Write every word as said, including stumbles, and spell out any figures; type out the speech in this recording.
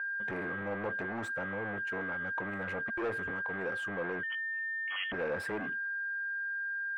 te, no, no te gusta, ¿no? Mucho la, la comida rápida. Esto es una comida sumamente rápida de hacer y